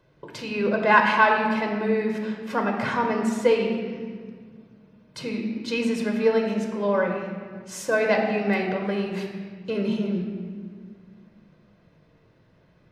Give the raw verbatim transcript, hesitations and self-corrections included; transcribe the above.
to you about how you can move from a come and see to Jesus revealing his glory so that you may believe in him.